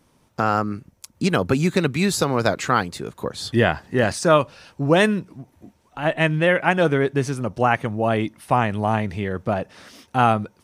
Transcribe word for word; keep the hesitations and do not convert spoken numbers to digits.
Um, you know, but you can abuse someone without trying to, of course. Yeah, yeah. So when, I, and there, I know there, this isn't a black and white fine line here, but um,